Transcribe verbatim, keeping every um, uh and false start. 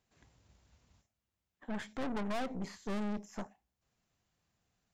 А что бывает бессонница?